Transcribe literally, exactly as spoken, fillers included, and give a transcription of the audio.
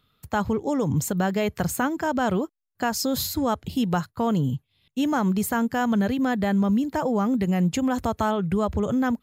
Miftahul Ulum sebagai tersangka baru kasus suap hibah K O N I. Imam disangka menerima dan meminta uang dengan jumlah total dua puluh enam